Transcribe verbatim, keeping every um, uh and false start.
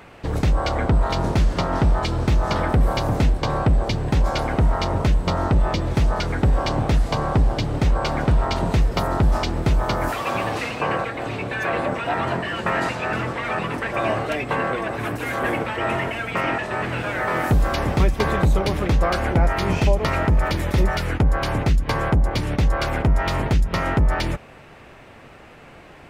Am I switching to someone for the Clark last week's photo? Please?